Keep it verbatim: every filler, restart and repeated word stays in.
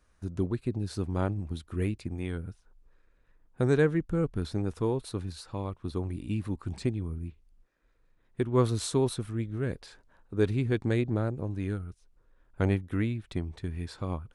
that the wickedness of man was great in the earth, and that every purpose in the thoughts of his heart was only evil continually, it was a source of regret that he had made man on the earth, and it grieved him to his heart.